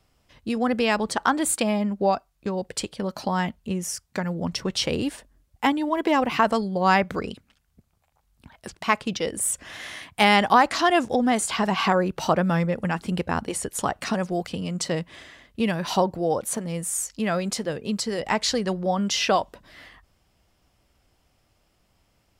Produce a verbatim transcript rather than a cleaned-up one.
You want to be able to understand what your particular client is going to want to achieve, and you want to be able to have a library of packages. And I kind of almost have a Harry Potter moment when I think about this. It's like kind of walking into, you know, Hogwarts, and there's, you know, into the into the, actually the wand shop.